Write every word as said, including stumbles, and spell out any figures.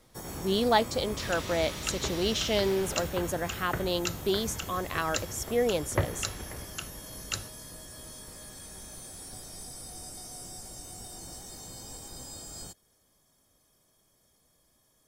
We like to interpret situations or things that are happening based on our experiences.